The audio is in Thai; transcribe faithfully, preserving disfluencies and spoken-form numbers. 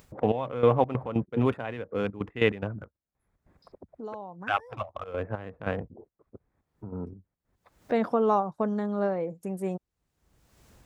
ผมว่า เออ เขาเป็นคน เป็นผู้ชายที่แบบ เออ ดูเท่ดีนะแบบ หล่อมคารับ ก หล่อ เออ ใช่ ๆ อืม เป็นคนหล่อคนหนึ่งเลยจริง ๆ